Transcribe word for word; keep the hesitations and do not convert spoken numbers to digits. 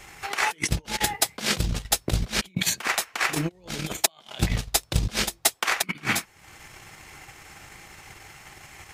Facebook keeps the world in the fog.